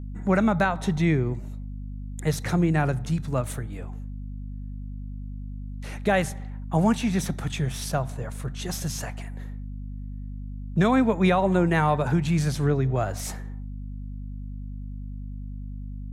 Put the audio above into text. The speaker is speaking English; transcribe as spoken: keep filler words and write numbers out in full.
what I'm about to do is coming out of deep love for you. Guys, I want you just to put yourself there for just a second. Knowing what we all know now about who Jesus really was.